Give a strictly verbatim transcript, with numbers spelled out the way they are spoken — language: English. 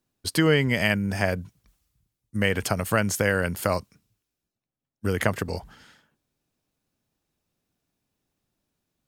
was doing and had made a ton of friends there and felt really comfortable.